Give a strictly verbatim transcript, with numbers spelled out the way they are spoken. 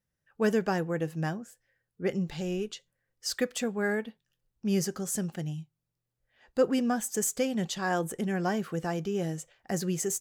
whether by word of mouth, written page, scripture word, musical symphony. But we must sustain a child's inner life with ideas as we sustain